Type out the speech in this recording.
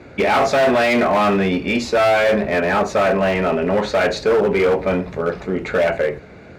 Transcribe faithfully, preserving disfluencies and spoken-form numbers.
The outside lane on the east side and outside lane on the north side still will be open for through traffic.